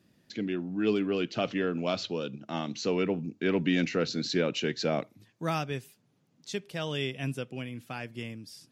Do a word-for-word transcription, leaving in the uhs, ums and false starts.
it's going to be a really, really tough year in Westwood. Um, so it'll it'll be interesting to see how it shakes out. Rob, if Chip Kelly ends up winning five games